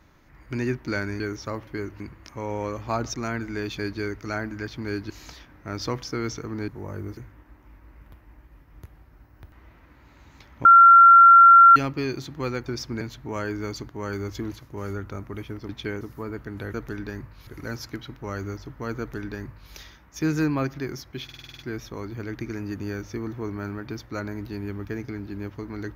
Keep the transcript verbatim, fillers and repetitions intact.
managed planning, software or hard client relationship, client relationship, and soft service providers. यहाँ पे supervisor supervisor supervisor civil supervisor transportation supervisor contractor building landscape supervisor supervisor building sales and marketing specialist और electrical engineer civil foreman maintenance planning engineer mechanical engineer foreman